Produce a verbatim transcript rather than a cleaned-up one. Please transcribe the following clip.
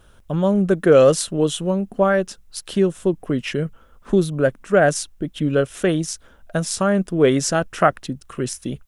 Among the girls was one quiet, skillful creature whose black dress, peculiar face, and silent ways attracted Christie.